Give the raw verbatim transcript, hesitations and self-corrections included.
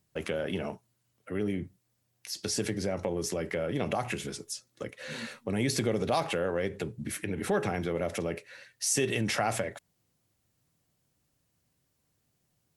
like a, you know, a really specific example is like, uh, you know, doctor's visits. Like when I used to go to the doctor, right, the, in the before times, I would have to like sit in traffic